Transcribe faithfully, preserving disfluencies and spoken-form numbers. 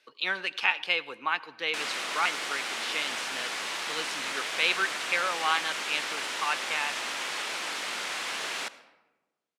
Enter the Cat Cave with Michael Davis, with Brian Frick, and Shannon Smith to listen to your favorite Carolina Panthers podcast.